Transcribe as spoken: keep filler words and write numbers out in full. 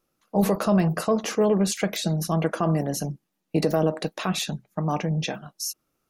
Overcoming cultural restrictions under communism, he developed a passion for modern jazz.